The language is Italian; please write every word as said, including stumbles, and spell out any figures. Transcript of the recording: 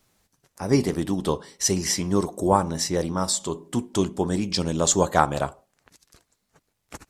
Avete veduto se il signor Juan sia rimasto tutto il pomeriggio nella sua camera?